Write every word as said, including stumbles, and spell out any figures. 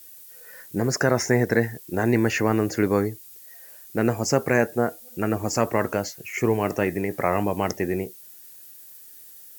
ನಮಸ್ಕಾರ ಸ್ನೇಹಿತರೆ, ನಾನು ನಿಮ್ಮ ಶಿವಾನಂದ್ ಸುಳಿಭಾವಿ. ನನ್ನ ಹೊಸ ಪ್ರಯತ್ನ, ನನ್ನ ಹೊಸ ಪಾಡ್ಕಾಸ್ಟ್ ಶುರು ಮಾಡ್ತಾ ಇದ್ದೀನಿ, ಪ್ರಾರಂಭ ಮಾಡ್ತಿದ್ದೀನಿ.